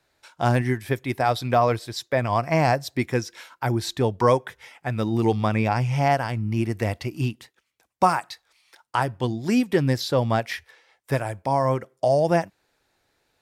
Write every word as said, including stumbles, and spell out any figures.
one hundred fifty thousand dollars to spend on ads because I was still broke, and the little money I had, I needed that to eat. But I believed in this so much that I borrowed all that